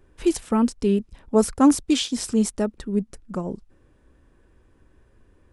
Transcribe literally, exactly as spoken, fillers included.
His front teeth was conspicuously studded with gold.